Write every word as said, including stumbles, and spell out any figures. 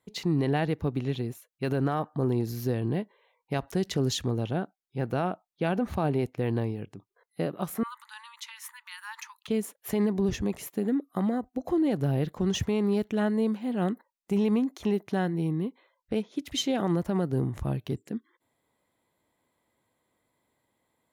için neler yapabiliriz ya da ne yapmalıyız üzerine yaptığı çalışmalara ya da yardım faaliyetlerine ayırdım. E, aslında bu dönem içerisinde birden çok kez seninle buluşmak istedim ama bu konuya dair konuşmaya niyetlendiğim her an dilimin kilitlendiğini ve hiçbir şey anlatamadığımı fark ettim.